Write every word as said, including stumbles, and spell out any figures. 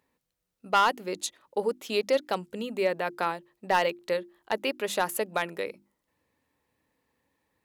ਬਾਅਦ ਵਿੱਚ ਉਹ ਥੀਏਟਰ ਕੰਪਨੀ ਦੇ ਅਦਾਕਾਰ, ਡਾਇਰੈਕਟਰ ਅਤੇ ਪ੍ਰਸ਼ਾਸਕ ਬਣ ਗਏ।